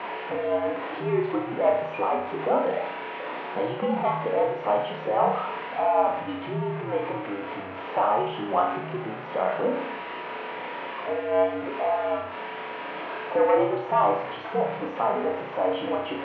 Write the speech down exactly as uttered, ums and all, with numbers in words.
And here's where you add the slides that go there. Now you're going to have to add the slides yourself. Um, you do need to make them the, the size you want them to be to start with. And um, so whatever size that you set to the slide, that's the size you want your